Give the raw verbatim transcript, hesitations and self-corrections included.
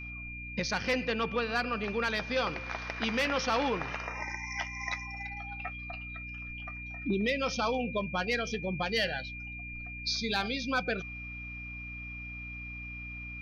Esa gente no puede darnos ninguna lección, y menos aún, y menos aún, compañeros y compañeras, si la misma persona